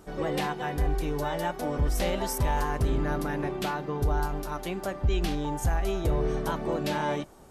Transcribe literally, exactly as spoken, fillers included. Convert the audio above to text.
Wala ka ng tiwala, puro selos ka. Di naman nagbago ang aking pagtingin sa iyo. Ako na